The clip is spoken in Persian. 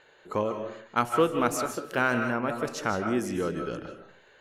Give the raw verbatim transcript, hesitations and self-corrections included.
کار افراد مصرف قند، نمک و چربی زیادی دارند.